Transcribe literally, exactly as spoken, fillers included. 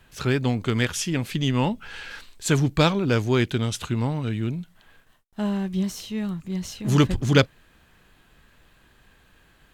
Très, donc merci infiniment. Ça vous parle, la voix est un instrument, Youn ? euh, Bien sûr, bien sûr. Vous, le, vous la